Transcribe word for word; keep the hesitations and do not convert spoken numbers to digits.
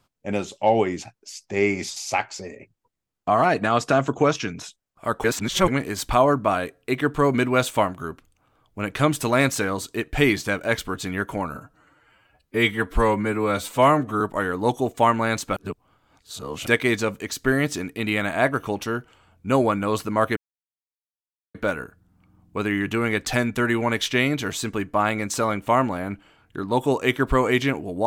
And as always, stay sexy. All right, now it's time for questions. Our question segment is powered by AcrePro Midwest Farm Group. When it comes to land sales, it pays to have experts in your corner. AcrePro Midwest Farm Group are your local farmland specialists. So, decades of experience in Indiana agriculture, no one knows the market better. Whether you're doing a ten thirty-one exchange or simply buying and selling farmland, your local AcrePro agent will walk